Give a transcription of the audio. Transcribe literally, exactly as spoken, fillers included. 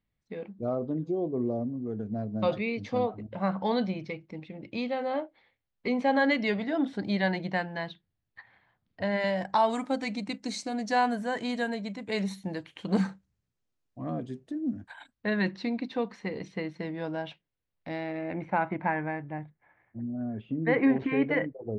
diyorum. Yardımcı olurlar mı böyle nereden Tabii çıktın sen çok. falan? Ha, onu diyecektim şimdi. İran'a insanlar ne diyor biliyor musun, İran'a gidenler? Ee, Avrupa'da gidip dışlanacağınıza İran'a gidip el üstünde tutunun. Aa, ciddi mi? Evet, çünkü çok se se seviyorlar. Ee, misafirperverler. Ha, Ve şimdi o ülkeyi de şeyden dolayı.